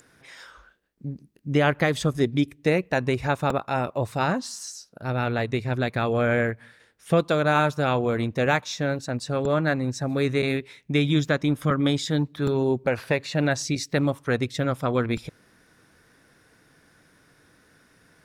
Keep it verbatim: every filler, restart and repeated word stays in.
the archives of the big tech that they have uh, of us, about like they have like our photographs, our interactions, and so on. And in some way, they they use that information to perfection a system of prediction of our behavior.